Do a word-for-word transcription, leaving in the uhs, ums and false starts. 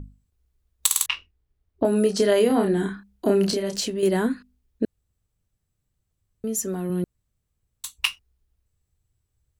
omu migira yoona, omugyera Kibira amaizi marungi.